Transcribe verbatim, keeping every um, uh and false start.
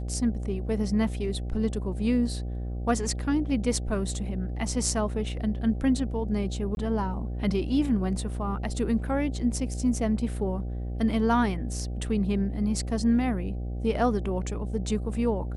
sympathy with his nephew's political views, was as kindly disposed to him as his selfish and unprincipled nature would allow, and he even went so far as to encourage in sixteen seventy-four an alliance between him and his cousin Mary, the elder daughter of the Duke of York.